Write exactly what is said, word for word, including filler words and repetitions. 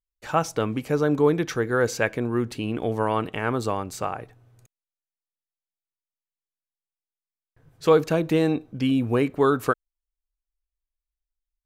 Custom because I'm going to trigger a second routine over on Amazon side. So I've typed in the wake word for